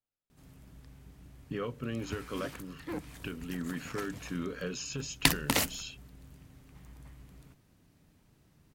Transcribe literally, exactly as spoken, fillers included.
The openings are collectively referred to as cisterns.